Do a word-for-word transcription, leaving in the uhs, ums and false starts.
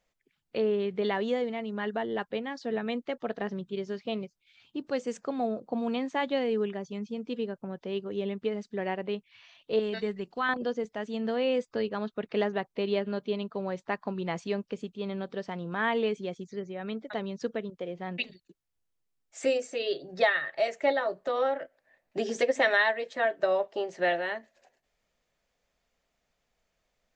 eh, de la vida de un animal vale la pena solamente por transmitir esos genes. Y pues es como, como un ensayo de divulgación científica, como te digo, y él empieza a explorar de eh, desde cuándo se está haciendo esto, digamos, porque las bacterias no tienen como esta combinación que sí tienen otros animales y así sucesivamente, también súper interesante. Sí, sí, ya. Es que el autor, dijiste que se llama Richard Dawkins, ¿verdad?